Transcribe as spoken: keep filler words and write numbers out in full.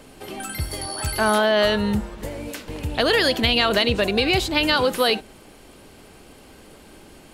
Um, I literally can hang out with anybody. Maybe I should hang out with, like,